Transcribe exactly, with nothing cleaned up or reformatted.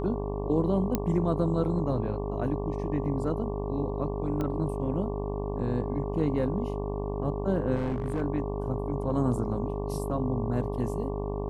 Oradan da bilim adamlarını da alıyor hatta. Ali Kuşçu dediğimiz adam o ak koyunlardan sonra e, ülkeye gelmiş. Hatta e, güzel bir takvim falan hazırlamış. İstanbul merkezi